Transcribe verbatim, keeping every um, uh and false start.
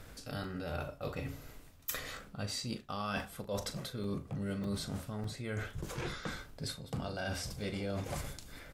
And uh, okay, I see I forgot to remove some phones here. This was my last video.